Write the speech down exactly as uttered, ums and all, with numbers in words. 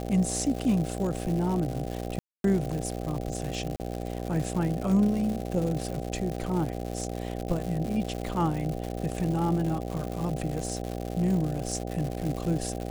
In seeking for phenomena to prove this proposition, I find only those of two kinds, but in each kind the phenomena are obvious, numerous, and conclusive.